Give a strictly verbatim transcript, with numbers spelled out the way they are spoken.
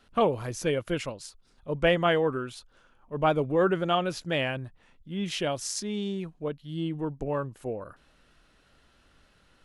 Ho, I say, officials, obey my orders, or by the word of an honest man, ye shall see what ye were born for.